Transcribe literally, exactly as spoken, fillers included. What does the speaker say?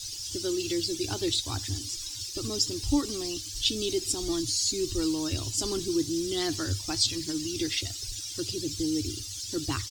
to the leaders of the other squadrons. But most importantly, she needed someone super loyal, someone who would never question her leadership, her capability, her background.